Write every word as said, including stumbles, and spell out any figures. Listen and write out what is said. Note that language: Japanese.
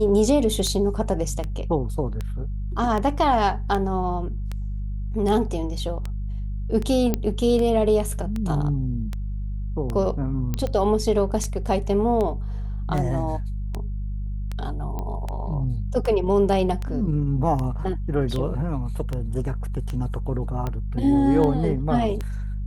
ニジェール出身の方でしたっけ？そうそうです。ああ、だから、あの、なんて言うんでしょう。受け、受け入れられやすかっうた。ん、そう、こうう、ちょっん、と面白おかしく書いても、えあの、え、あうの、ん、特に問題なうく、ん、まあ、なんていろいろ、うんでしょう。んちょっと自虐的なところがあるとういうように、ーん、まあ、はい。